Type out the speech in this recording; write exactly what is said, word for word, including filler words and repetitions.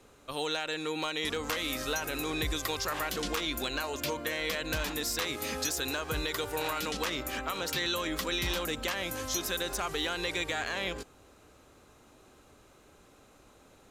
A whole lot of new money to raise. Lot of new niggas gon' try ride the wave. When I was broke, they ain't had nothing to say. Just another nigga from run away. I'ma stay loyal, fully loaded gang. Shoot to the top, a young nigga got aim.